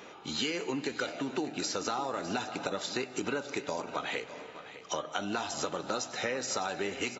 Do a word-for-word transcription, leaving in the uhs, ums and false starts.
ये उनके करतूतों की सजा और अल्लाह की तरफ से इबरत के तौर पर है, और अल्लाह जबरदस्त है साहिब हिकमत।